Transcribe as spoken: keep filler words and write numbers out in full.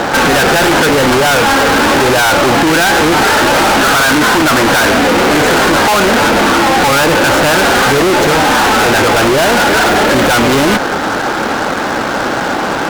de la territorialidad de la cultura es para mí fundamental. Eso supone poder ejercer derechos en las localidades y también